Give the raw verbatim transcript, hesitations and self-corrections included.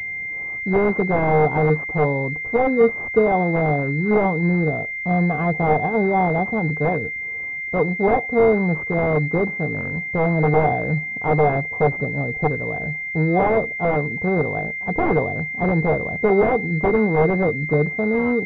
Years ago, I was told, throw your scale away, you don't need it. And I thought, oh yeah, that sounds great. But what throwing the scale did for me, throwing it away, although I of course didn't really put it away, what, um, threw it away, I put it away, I didn't throw it away. So what getting rid of it did for me